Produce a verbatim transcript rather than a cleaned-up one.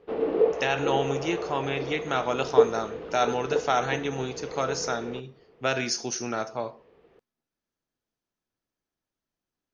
در ناامیدی کامل یک مقاله خواندم در مورد فرهنگ محیط کار سمی و ریزخشونت‌ها.